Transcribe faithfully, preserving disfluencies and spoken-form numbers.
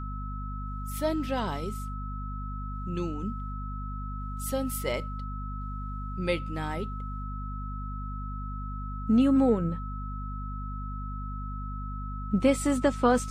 sunrise, noon, sunset, midnight, new moon. This is the first